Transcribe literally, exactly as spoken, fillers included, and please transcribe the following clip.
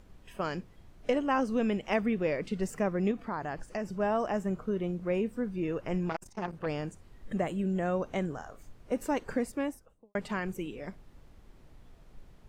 fun. It allows women everywhere to discover new products, as well as including rave review and must-have brands that you know and love. It's like Christmas four times a year.